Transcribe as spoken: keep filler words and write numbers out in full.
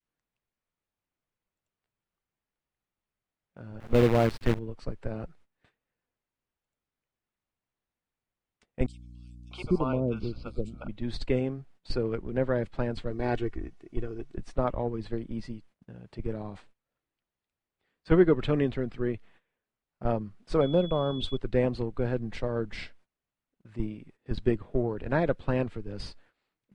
Uh, otherwise, the table looks like that. And keep, keep in mind, this is a reduced game, so it, whenever I have plans for a magic, it, you know, it, it's not always very easy uh, to get off. So here we go, Bretonnian turn three. Um, so my men-at-arms with the damsel go ahead and charge the his big horde, and I had a plan for this.